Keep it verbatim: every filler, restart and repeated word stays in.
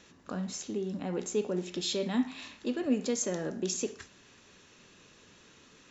counselling I would say qualification ah even with just a basic